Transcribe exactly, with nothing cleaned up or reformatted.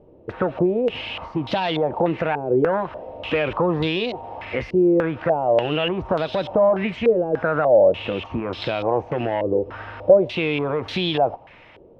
Questo qui si taglia al contrario, per così, e si ricava una lista da quattordici e l'altra da otto circa, grosso modo. Poi si rifila